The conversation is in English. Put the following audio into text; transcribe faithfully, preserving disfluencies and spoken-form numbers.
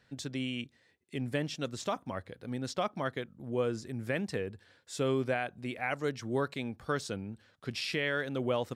to the invention of the stock market. I mean, the stock market was invented so that the average working person could share in the wealth